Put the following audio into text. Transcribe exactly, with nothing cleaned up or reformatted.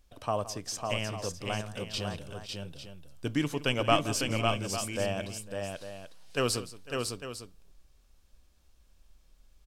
politics, politics and the black and agenda. Black agenda. The beautiful thing the about beautiful this thing about this was that, was that there was a there was a there was a